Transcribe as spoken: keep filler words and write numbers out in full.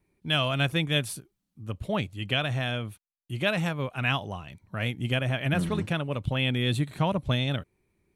No, and I think that's the point. You got to have you got to have a, an outline, right? You got to have, and that's mm-hmm. really kind of what a plan is. You could call it a plan, or